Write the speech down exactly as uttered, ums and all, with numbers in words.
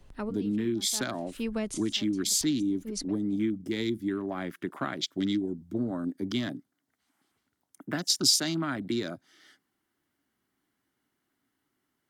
the new self which you received when you gave your life to Christ, when you were born again. That's the same idea